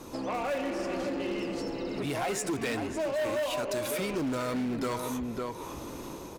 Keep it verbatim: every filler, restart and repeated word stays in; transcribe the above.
Wie heißt du denn? Ich hatte viele Namen, doch, doch...